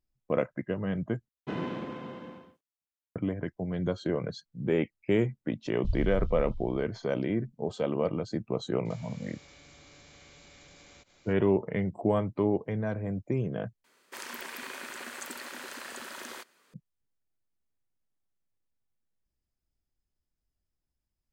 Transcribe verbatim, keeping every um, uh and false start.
prácticamente darles recomendaciones de qué picheo tirar para poder salir o salvar la situación, mejor dicho. Pero en cuanto en Argentina,